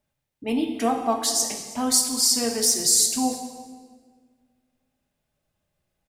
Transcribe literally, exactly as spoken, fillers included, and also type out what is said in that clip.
Many drop boxes and postal services store